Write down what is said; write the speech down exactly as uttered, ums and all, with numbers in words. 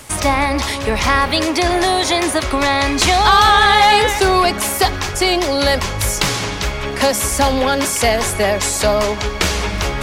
Stand, you're having delusions of grandeur. I'm through accepting limits, 'cause someone says they're so.